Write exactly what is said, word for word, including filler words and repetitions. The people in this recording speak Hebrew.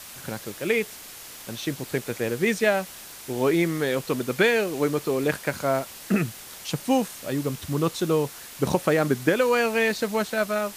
מבחינה כלכלית, אנשים פותחים את הטלוויזיה, רואים אותו מדבר, רואים אותו הולך ככה שפוף, היו גם תמונות שלו בחוף הים בדלוור שבוע שעבר,